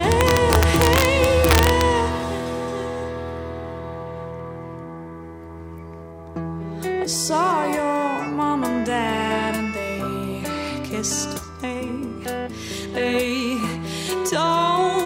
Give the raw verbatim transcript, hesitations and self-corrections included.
I saw your mom and dad and they kissed me. They told